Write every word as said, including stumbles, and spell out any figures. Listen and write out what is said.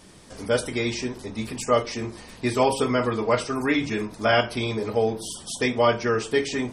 investigation and deconstruction. He is also a member of the Western Region Lab Team and holds statewide jurisdiction